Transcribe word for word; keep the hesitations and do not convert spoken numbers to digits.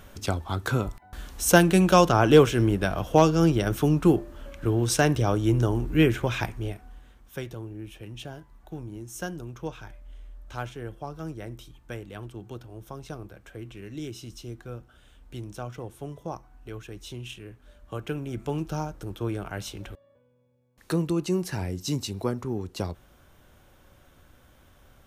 角拔克，三根高达六十米的花岗岩风柱如三条银龙跃出海面，飞腾于群山，故名三龙出海。它是花岗岩体被两组不同方向的垂直裂隙切割，并遭受风化、流水侵蚀和重力崩塌等作用而形成。更多精彩敬请关注角